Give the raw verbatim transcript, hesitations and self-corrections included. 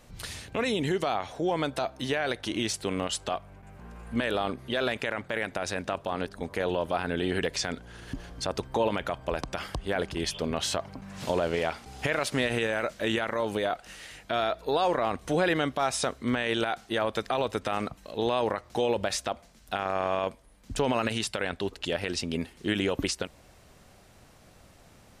No niin, hyvää huomenta jälki-istunnosta. Meillä on jälleen kerran perjantaiseen tapaan nyt, kun kello on vähän yli yhdeksän, saatu kolme kappaletta jälki-istunnossa olevia herrasmiehiä ja, ja rouvia. Ää, Laura on puhelimen päässä meillä ja otet, aloitetaan Laura Kolbesta, ää, suomalainen historian tutkija Helsingin yliopiston.